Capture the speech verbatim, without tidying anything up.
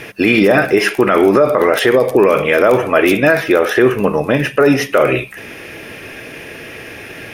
L'illa és coneguda per la seva colònia d'aus marines i els seus monuments prehistòrics.